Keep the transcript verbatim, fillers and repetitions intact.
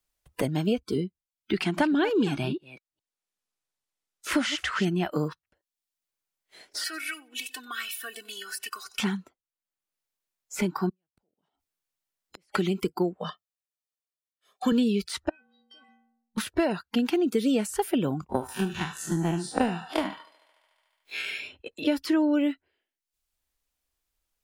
Men vet du, du kan ta Maj med dig. Först sken jag upp. Så roligt om Maj följde med oss till Gotland. Sen kom jag på. Det skulle inte gå. Hon är ju ett spöke. Och spöken kan inte resa för långt bort från platsen där de spökar. Jag tror...